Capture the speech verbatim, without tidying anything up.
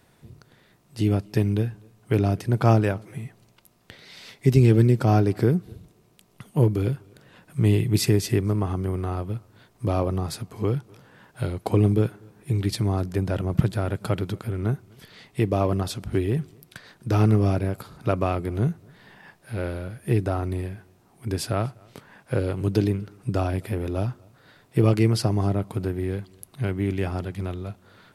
ජීවත් වෙන්න වෙලා තියෙන කාලයක් මේ. ඉතින් එවැනි කාලෙක ඔබ මේ විශේෂයෙන්ම මහමෙවුනාව භාවනාසපුව කොළඹ ඉංග්‍රීසි මාධ්‍යෙන් ධර්ම ප්‍රචාරක කටයුතු කරන ඒ භාවනාසපුවේ දාන වාරයක් ලබාගෙන ඒ දානය උදෙසා මුදලින් දායක වෙලා ඒ වගේම සමහරක් උදවිය වීලි ආහාර ගෙනල්ලා